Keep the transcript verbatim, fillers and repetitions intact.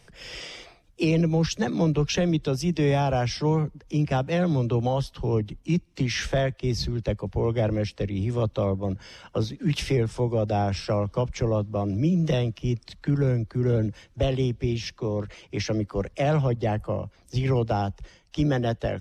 Én most nem mondok semmit az időjárásról, inkább elmondom azt, hogy itt is felkészültek a polgármesteri hivatalban az ügyfélfogadással kapcsolatban, mindenkit külön-külön belépéskor, és amikor elhagyják az irodát, kimenetel